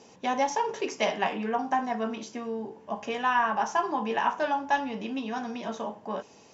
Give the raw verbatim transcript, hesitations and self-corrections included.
ya there are some cliques that like you long time never meet still okay lah but some will be like after long time you didn't meet you want to meet also awkward